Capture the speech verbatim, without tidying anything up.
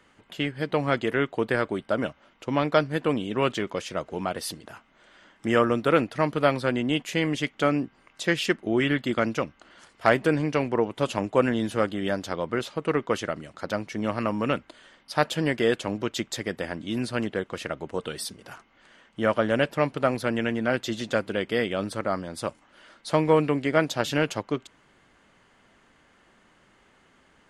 키 회동하기를 고대하고 있다며 조만간 회동이 이루어질 것이라고 말했습니다. 미 언론들은 트럼프 당선인이 취임식 전 칠십오 일 기간 중 바이든 행정부로부터 정권을 인수하기 위한 작업을 서두를 것이라며 가장 중요한 업무는 사천여 개의 정부 직책에 대한 인선이 될 것이라고 보도했습니다. 이와 관련해 트럼프 당선인은 이날 지지자들에게 연설을 하면서 선거운동 기간 자신을 적극